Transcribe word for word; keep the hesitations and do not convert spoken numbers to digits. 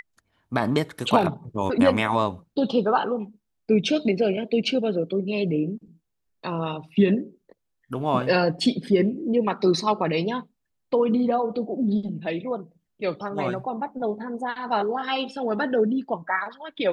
Bạn biết cái quả Chuẩn, apple tự mèo nhiên meo không? tôi thề với bạn luôn, từ trước đến giờ nhá, tôi chưa bao giờ tôi nghe đến ờ, phiến, Đúng rồi. ờ, chị phiến, nhưng mà từ sau quả đấy nhá, tôi đi đâu tôi cũng nhìn thấy luôn, kiểu thằng Đúng này nó rồi. còn bắt đầu tham gia vào live, xong rồi bắt đầu đi quảng cáo, xong rồi kiểu